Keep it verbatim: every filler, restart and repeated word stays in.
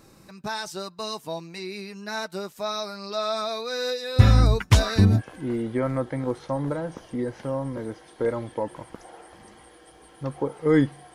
Y yo no tengo sombras y eso me desespera un poco. No puedo... ¡Uy!